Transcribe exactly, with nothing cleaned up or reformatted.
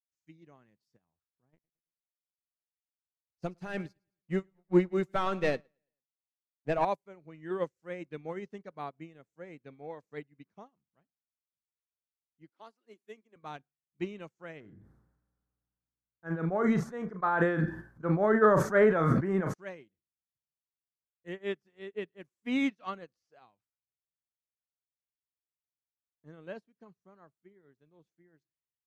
feed on itself, right? Sometimes you we, we found that that often when you're afraid, the more you think about being afraid, the more afraid you become, right? You're constantly thinking about being afraid. And the more you think about it, the more you're afraid of being afraid. It, it, it, it feeds on itself. And unless we confront our fears, and those fears